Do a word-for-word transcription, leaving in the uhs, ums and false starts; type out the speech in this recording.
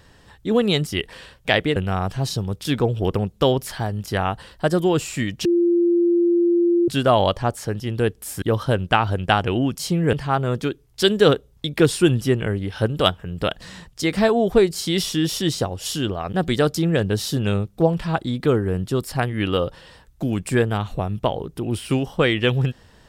因为年节改变人啊，他什么志工活动都参加，他叫做许志。知道哦，他曾经对此有很大很大的误，亲人他呢就真的一个瞬间而已，很短很短。解开误会其实是小事啦，那比较惊人的是呢，光他一个人就参与了古捐啊、环保、读书会、人文。